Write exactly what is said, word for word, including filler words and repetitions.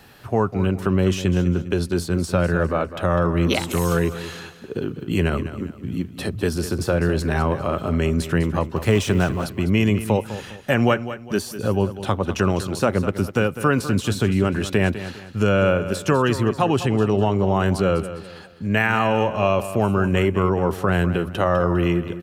important information in the Business Insider about Tara Reade's yes. story. Uh, you know, you, you, Business Insider is now a, a mainstream publication. That must be meaningful. And what this, uh, we'll talk about the journalist in a second, but the, the, for instance, just so you understand, the, the stories he were publishing were along the lines of, now a former neighbor or friend of Tara Reade